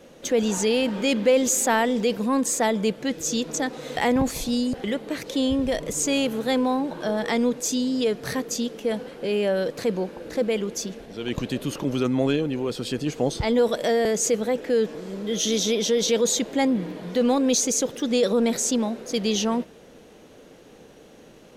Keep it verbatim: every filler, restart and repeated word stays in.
Actualiser des belles salles, des grandes salles, des petites, un amphi. Le parking, c'est vraiment euh, un outil pratique et euh, très beau, très bel outil. Vous avez écouté tout ce qu'on vous a demandé au niveau associatif, je pense? Alors, euh, c'est vrai que j'ai, j'ai, j'ai reçu plein de demandes, mais c'est surtout des remerciements. C'est des gens